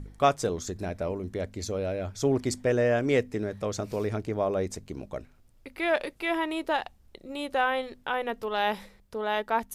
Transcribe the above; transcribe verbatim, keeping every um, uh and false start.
katsellut sit näitä olympiakisoja ja sulkispelejä ja miettinyt, että olisihan tuolla ihan kiva olla itsekin mukana? Ky- kyllähän niitä, niitä aina, aina tulee, tulee